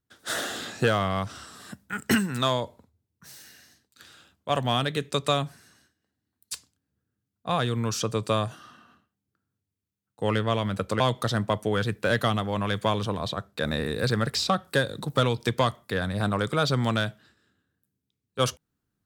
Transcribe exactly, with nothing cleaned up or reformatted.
Jaa, no varmaan ainakin tota A-junnussa tota, kun oli valmentajat, oli Laukkasen Papu ja sitten ekana vuonna oli Palsolan Sakke, niin esimerkiksi Sakke, kun pelutti pakkeja, niin hän oli kyllä semmoinen, jos